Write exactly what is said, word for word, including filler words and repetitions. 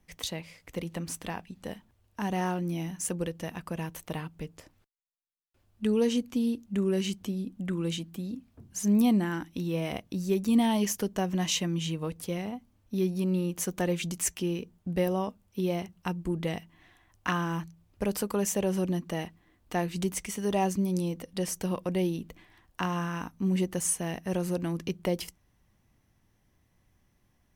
třech, který tam strávíte. A reálně se budete akorát trápit. Důležitý, důležitý, důležitý. Změna je jediná jistota v našem životě. Jediný, co tady vždycky bylo, je a bude. A pro cokoliv se rozhodnete, tak vždycky se to dá změnit, jde z toho odejít a můžete se rozhodnout i teď.